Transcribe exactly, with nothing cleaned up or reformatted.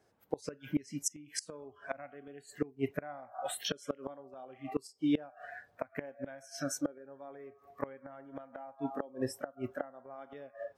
v posledních měsících jsou rady ministrů vnitra ostře sledovanou záležitostí a také dnes jsme věnovali projednání mandátu pro ministra vnitra na vládě